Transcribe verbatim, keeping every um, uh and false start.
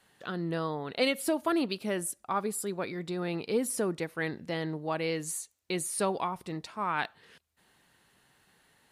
unknown. And it's so funny because obviously what you're doing is so different than what is is so often taught.